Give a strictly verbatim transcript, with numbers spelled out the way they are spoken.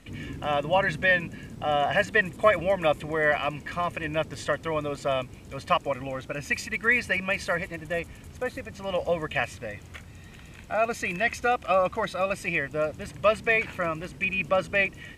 Uh, the water's been uh, has been quite warm enough to where I'm confident enough to start throwing those um, those topwater lures. But at sixty degrees, they might start hitting it today, especially if it's a little overcast today. Uh, let's see. Next up, uh, of course, uh, let's see here. The this buzzbait from this B D Buzzbait